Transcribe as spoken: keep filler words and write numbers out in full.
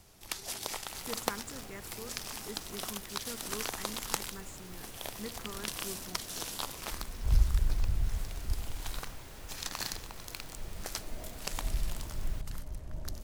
Für Tante Gertrud ist ihr Computer bloß eine Schreibmaschine mit Korrekturfunktion.